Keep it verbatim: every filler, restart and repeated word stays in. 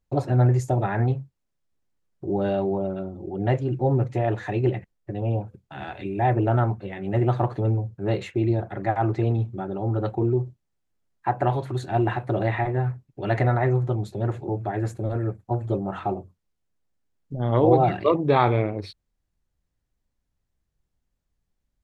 خلاص انا النادي استغنى عني، و... و... والنادي الام بتاع الخليج الاكاديميه، آه، اللاعب اللي انا يعني النادي اللي أنا خرجت منه زي اشبيليا ارجع له تاني بعد العمر ده كله، حتى لو اخد فلوس اقل، حتى لو اي حاجه، ولكن انا عايز افضل مستمر في اوروبا، عايز استمر في افضل مرحله. ما هو هو ده يعني الرد على